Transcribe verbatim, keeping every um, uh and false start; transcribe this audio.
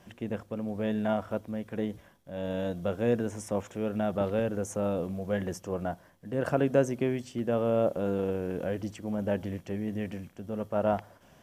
کې د خپل موبایل نه ختمه کړئ بغیر د څه سافټویر نه بغیر د څه موبایل سټور نه ډېر خلک داسې کوي چې دغه آی ډي چې کومه دا ډیلیټوي د ډیلیټېدو لپاره